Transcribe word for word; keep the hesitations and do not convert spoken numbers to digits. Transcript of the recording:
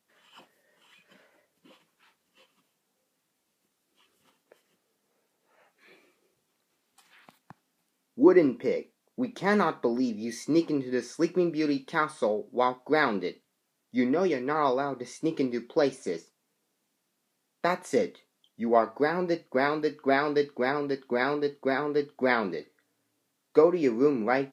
Wooden Pig, we cannot believe you sneak into the Sleeping Beauty castle while grounded. You know you're not allowed to sneak into places. That's it. You are grounded, grounded, grounded, grounded, grounded, grounded, grounded. Go to your room right